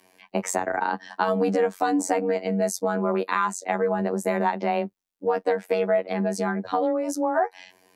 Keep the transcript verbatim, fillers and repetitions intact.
et cetera. Um, we did a fun segment in this one where we asked everyone that was there that day what their favorite Ambas yarn colorways were.